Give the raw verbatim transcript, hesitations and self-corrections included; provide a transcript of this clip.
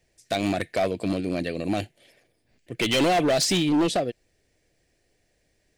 tan marcado como el de un hallazgo normal. Porque yo no hablo así, no sabes.